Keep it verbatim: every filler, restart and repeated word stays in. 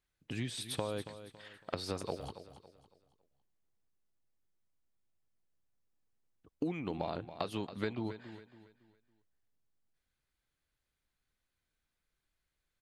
süßes Zeug. Also das ist auch unnormal. Also wenn du